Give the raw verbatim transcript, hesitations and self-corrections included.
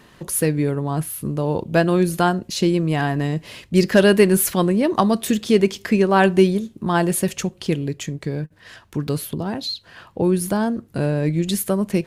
çok seviyorum aslında. O, ben o yüzden şeyim yani, bir Karadeniz fanıyım ama Türkiye'deki kıyılar değil. Maalesef çok kirli çünkü burada sular. O yüzden e, Gürcistan'ı tek